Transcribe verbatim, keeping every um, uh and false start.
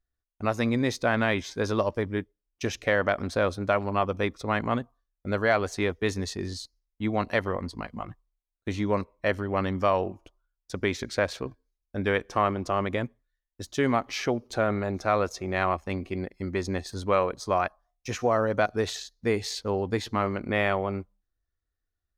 And I think in this day and age, there's a lot of people who just care about themselves and don't want other people to make money. And the reality of business is you want everyone to make money because you want everyone involved to be successful and do it time and time again. There's too much short-term mentality now, I think, in, in business as well. It's like, just worry about this, this, or this moment now. And